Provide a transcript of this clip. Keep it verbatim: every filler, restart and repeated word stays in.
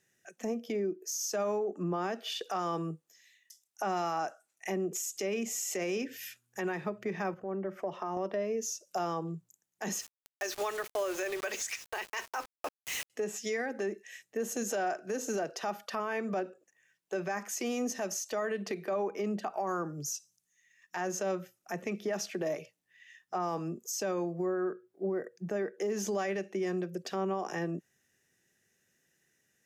Thank you so much. Um, uh, and stay safe. And I hope you have wonderful holidays. Um, as as wonderful as anybody's going to have this year. The, this is a this is a tough time, but the vaccines have started to go into arms as of, I think, yesterday. Um, so we're we're there is light at the end of the tunnel, and